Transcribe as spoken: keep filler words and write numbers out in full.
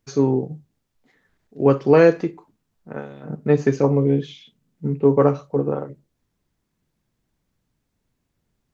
o, o Atlético. Uh, nem sei se alguma vez me estou agora a recordar.